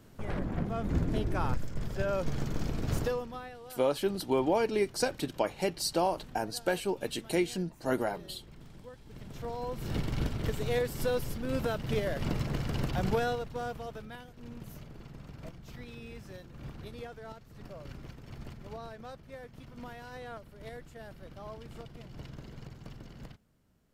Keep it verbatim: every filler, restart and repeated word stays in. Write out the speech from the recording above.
Above takeoff, so still a mile up. Versions were widely accepted by Head Start and special education programs. Work the controls because the air's so smooth up here. I'm well above all the mountains and trees and any other obstacles. But while I'm up here, I'm keeping my eye out for air traffic, always looking.